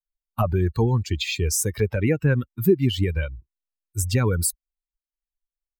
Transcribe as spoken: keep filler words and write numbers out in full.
Aby połączyć się z sekretariatem, wybierz jeden. Z działem